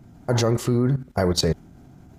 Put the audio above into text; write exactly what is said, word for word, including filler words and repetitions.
Junk food, I would say